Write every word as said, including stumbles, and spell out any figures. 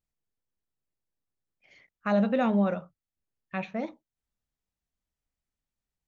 على باب العمارة. عارفاه؟